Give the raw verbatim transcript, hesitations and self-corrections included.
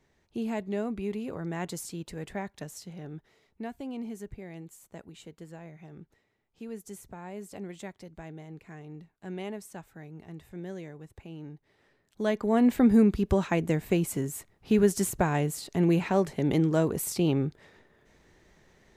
He had no beauty or majesty to attract us to him, nothing in his appearance that we should desire him. He was despised and rejected by mankind, a man of suffering and familiar with pain. Like one from whom people hide their faces, he was despised, and we held him in low esteem.